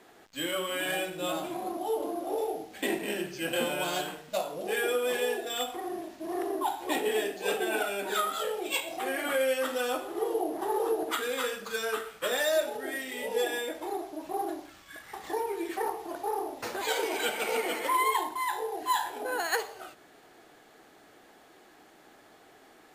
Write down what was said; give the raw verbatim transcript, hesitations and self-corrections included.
Doing the pigeon. Doing the pigeon. Doing the pigeon every day.